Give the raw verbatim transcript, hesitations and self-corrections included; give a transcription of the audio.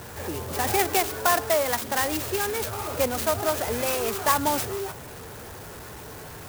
Así es que es parte de las tradiciones que nosotros le estamos